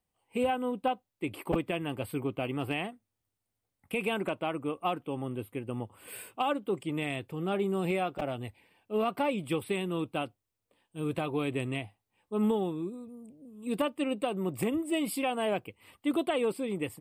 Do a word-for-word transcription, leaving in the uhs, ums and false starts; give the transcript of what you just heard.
部屋の歌って聞こえたりなんかすることありません？経験ある方ある、あると思うんですけれども、ある時ね、隣の部屋からね、若い女性の歌、歌声でね、もう、歌ってる歌はもう全然知らないわけ。ということは要するにです